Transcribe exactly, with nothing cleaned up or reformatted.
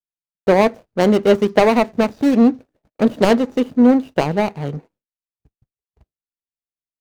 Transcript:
Dort wendet er sich dauerhaft nach Süden und schneidet sich nun steiler ein.